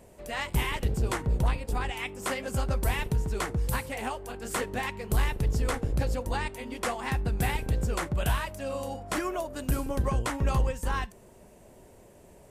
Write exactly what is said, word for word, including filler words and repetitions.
That attitude, why you try to act the same as other rappers do? I can't help but to sit back and laugh at you, cause you're whack and you don't have the magnitude, but I do. You know the numero uno is I